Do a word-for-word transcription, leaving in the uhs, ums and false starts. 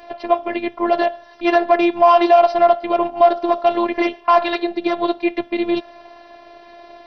வெளியிட்டுள்ளது. இதன்படி மாநில அரசு நடத்தி வரும் மருத்துவக் கல்லூரிகளில் அகில இந்திய ஒதுக்கீட்டு பிரிவில்